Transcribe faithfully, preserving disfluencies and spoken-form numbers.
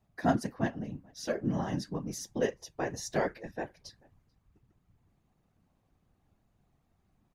Consequently, certain lines will be split by the Stark effect.